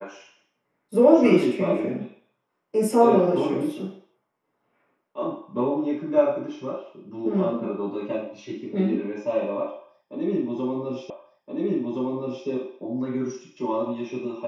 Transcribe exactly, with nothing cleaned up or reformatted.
Zor bir Şöyle iş ifade çünkü. edeyim. İnsanla Evet, zor bir iş. uğraşıyorsun. Ama babamın yakın bir arkadaşı var. Bu Hı. Ankara'da, o da kendi diş Hı hı. hekimliğidir vesaire var. Ya ne bileyim o zamanlar işte ya ne bileyim o zamanlar işte onunla görüştükçe o adamın yaşadığı